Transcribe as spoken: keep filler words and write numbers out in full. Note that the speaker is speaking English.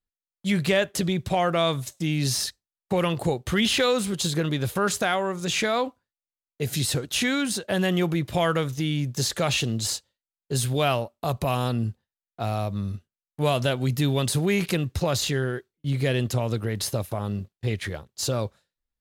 you get to be part of these quote unquote pre-shows, which is going to be the first hour of the show, if you so choose. And then you'll be part of the discussions as well up on, um, well, that we do once a week. And plus you're, you get into all the great stuff on Patreon. So